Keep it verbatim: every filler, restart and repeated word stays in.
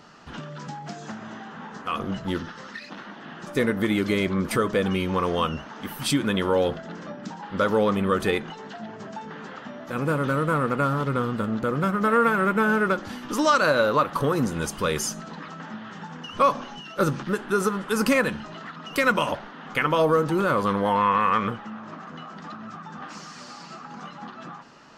Uh, your standard video game trope enemy one oh one. You shoot and then you roll. And by roll, I mean rotate. There's a lot of a lot of coins in this place. Oh, there's a there's a there's a cannon, cannonball, Cannonball Run two thousand one.